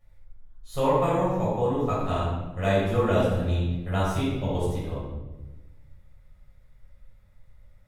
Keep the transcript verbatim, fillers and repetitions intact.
চৰকাৰৰ সকলো শাখা ৰাজ্যৰ ৰাজধানী ৰাঁচীত অৱস্থিত।